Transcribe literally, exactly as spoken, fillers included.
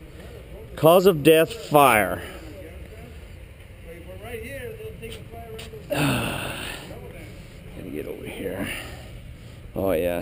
Cause of death, fire. Gotta get over here. Oh yeah.